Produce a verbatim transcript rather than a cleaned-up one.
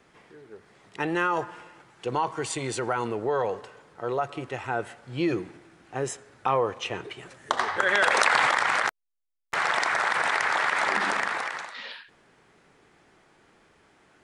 And now, democracies around the world are lucky to have you as our champion. Hear, hear.